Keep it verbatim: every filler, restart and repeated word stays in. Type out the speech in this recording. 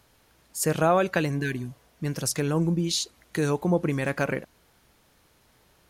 Cerraba el calendario, mientras que Long Beach quedó como primera carrera.